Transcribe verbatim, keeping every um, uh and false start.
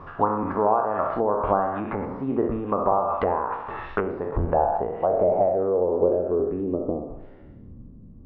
When you draw it in a floor plan, you can see the beam above dashed. Basically, that's it, like a header or whatever beam above.